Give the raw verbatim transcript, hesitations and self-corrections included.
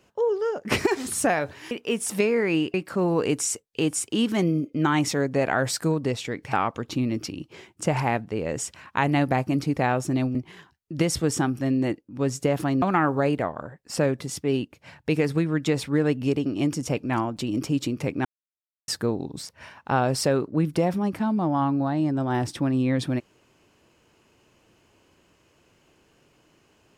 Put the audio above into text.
oh, look. So it's very, very cool. It's it's even nicer that our school district had opportunity to have this. I know back in two thousand one, this was something that was definitely on our radar, so to speak, because we were just really getting into technology and teaching technology in schools. Uh, so we've definitely come a long way in the last twenty years when it